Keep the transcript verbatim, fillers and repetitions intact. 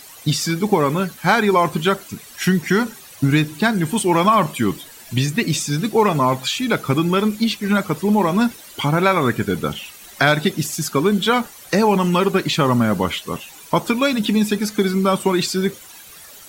işsizlik oranı her yıl artacaktı. Çünkü üretken nüfus oranı artıyordu. Bizde işsizlik oranı artışıyla kadınların iş gücüne katılım oranı paralel hareket eder. Erkek işsiz kalınca ev hanımları da iş aramaya başlar. Hatırlayın iki bin sekiz krizinden sonra işsizlik